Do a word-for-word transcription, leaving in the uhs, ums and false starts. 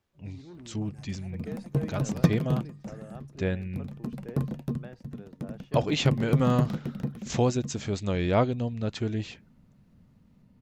zu diesem ganzen Thema, denn auch ich habe mir immer Vorsätze fürs neue Jahr genommen natürlich